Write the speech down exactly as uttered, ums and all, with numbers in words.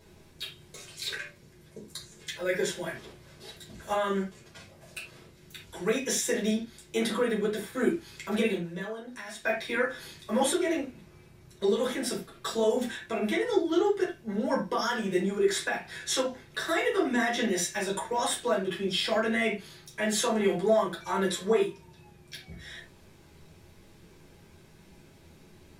I like this wine. Um, great acidity integrated with the fruit. I'm getting a melon aspect here. I'm also getting a little hints of clove, but I'm getting a little bit more body than you would expect. So kind of imagine this as a cross blend between Chardonnay and Sauvignon Blanc on its weight.